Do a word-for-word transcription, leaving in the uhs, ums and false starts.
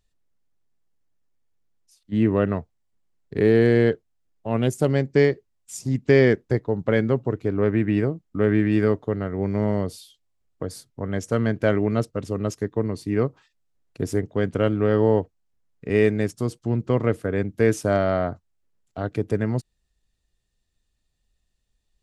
Y bueno, eh, honestamente sí te, te comprendo porque lo he vivido, lo he vivido con algunos, pues honestamente algunas personas que he conocido que se encuentran luego en estos puntos referentes a, a que tenemos